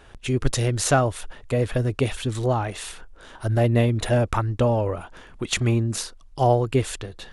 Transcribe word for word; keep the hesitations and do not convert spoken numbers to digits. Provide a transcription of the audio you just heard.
Jupiter himself gave her the gift of life, and they named her Pandora, which means all gifted.